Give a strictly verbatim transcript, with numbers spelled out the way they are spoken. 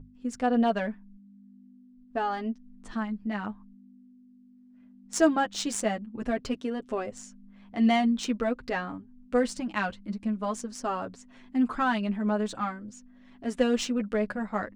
He's got another. Valentine now. So much she said with articulate voice, and then she broke down, bursting out into convulsive sobs and crying in her mother's arms, as though she would break her heart.